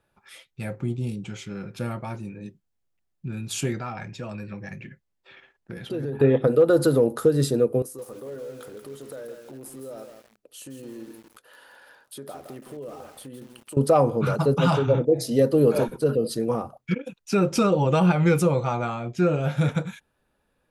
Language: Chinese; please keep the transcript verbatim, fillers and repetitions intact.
也不一定就是正儿八经的能睡个大懒觉那种感觉。对，对对对，很多的这种科技型的公司，很多人可能都是在公司啊去去打地铺啊，去住帐篷的，这这个很多企业都有这这种情况。这这我倒还没有这么夸张，这